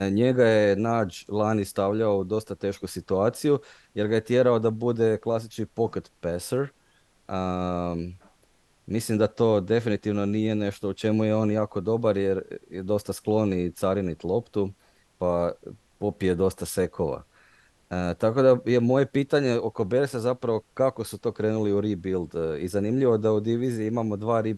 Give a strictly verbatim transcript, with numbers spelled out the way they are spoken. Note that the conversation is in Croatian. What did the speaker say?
Njega je Nudge lani stavljao u dosta tešku situaciju jer ga je tjerao da bude klasični pocket passer. Um, mislim da to definitivno nije nešto u čemu je on jako dobar jer je dosta skloni carinit loptu pa popije dosta sekova. Uh, tako da je moje pitanje oko Bearsa zapravo kako su to krenuli u rebuild. Uh, I zanimljivo da u diviziji imamo dva re-